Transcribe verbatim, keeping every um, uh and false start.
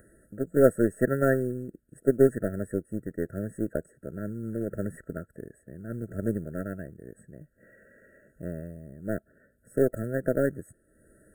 僕はそういう知らない人同士の話を聞いてて楽しいかっていうと何でも楽しくなくてですね、何のためにもならないんでですね、えー、まあ、そう考えた場合です。